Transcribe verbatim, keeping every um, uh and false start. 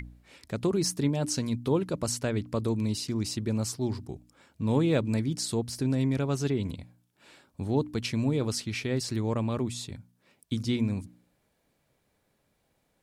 которые стремятся не только поставить подобные силы себе на службу, но и обновить собственное мировоззрение. Вот почему я восхищаюсь Леором Арусси, идейным